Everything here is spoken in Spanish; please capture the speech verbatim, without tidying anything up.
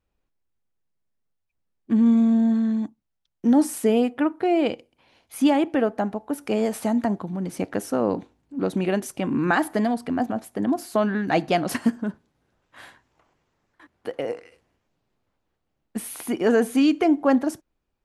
Mm, no sé, creo que sí hay, pero tampoco es que ellas sean tan comunes. Si acaso los migrantes que más tenemos, que más, más tenemos, son haitianos. Eh, sí, o sea, sí te encuentras